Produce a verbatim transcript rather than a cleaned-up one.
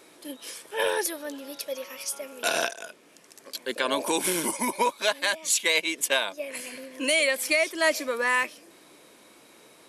Doen. Zo van die, weet je waar die rare stem is? Uh, ik kan ook horen en scheten. Nee, dat scheten laat je maar weg.